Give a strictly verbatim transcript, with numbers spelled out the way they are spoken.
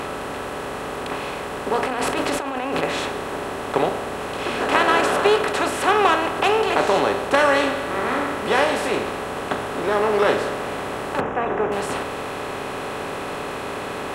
Well, can I speak to someone English? Comment? Can I speak to someone English? Attendez, Terry, viens ici. Il est en anglais. Oh, thank goodness.